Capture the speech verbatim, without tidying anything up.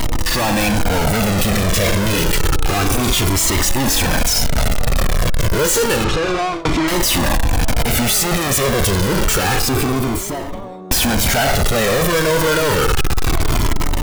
strumming or rhythm-keeping technique on each of the six instruments. Listen and play along with your instrument. If your student is able to loop tracks, you can even set the instrument's track to play over and over and over.